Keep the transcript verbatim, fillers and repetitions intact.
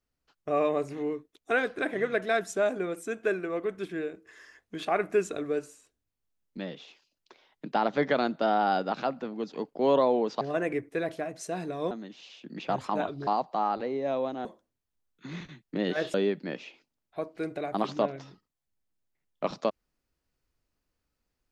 اه مظبوط، انا قلت لك هجيب لك لاعب سهل بس انت اللي ما كنتش مش عارف تسأل بس. ماشي. انت على فكرة انت دخلت في جزء الكورة وصح. وانا جبت لك لاعب سهل اهو. مش مش بس لا هرحمك، م- صعبت عليا وانا. لاعب ماشي، س- طيب ماشي. حط انت لاعب انا في اخترت. دماغك. اخترت.